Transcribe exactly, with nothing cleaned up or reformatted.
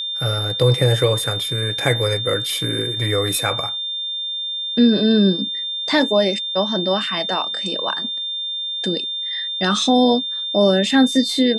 呃，冬天的时候想去泰国那边儿去旅游一下吧。嗯嗯，泰国也是有很多海岛可以玩。对，然后我上次去